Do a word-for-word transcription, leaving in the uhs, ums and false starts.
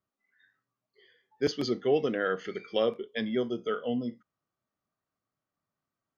This was a golden era for the club and yielded their only